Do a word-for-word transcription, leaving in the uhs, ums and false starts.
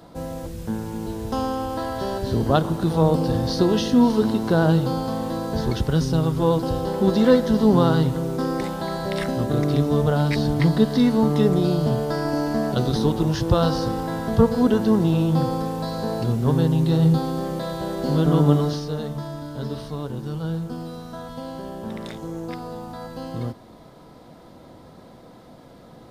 Sou o barco que volta, sou a chuva que cai, sou a esperança à revolta, o direito do meio. Nunca tive um abraço, nunca tive um caminho, ando solto no espaço, à procura do ninho. Meu nome é ninguém, o meu nome eu não sei, ando fora da lei.